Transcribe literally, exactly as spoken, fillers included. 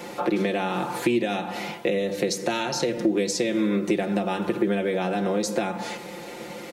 primera fira eh, Festàs eh, poguéssim tirar endavant per primera vegada no, esta